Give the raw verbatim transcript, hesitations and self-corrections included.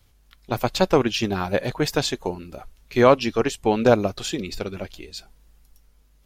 La facciata originale è questa seconda, che oggi corrisponde al lato sinistro della chiesa.